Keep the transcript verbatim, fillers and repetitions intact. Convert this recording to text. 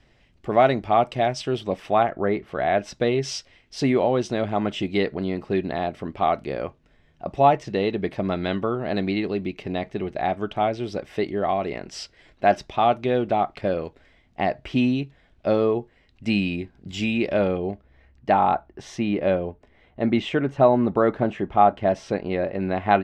providing podcasters with a flat rate for ad space so you always know how much you get when you include an ad from Podgo. Apply today to become a member and immediately be connected with advertisers that fit your audience. That's podgo dot co at P O D G O dot C O. And be sure to tell them the Bro Country Podcast sent you in the How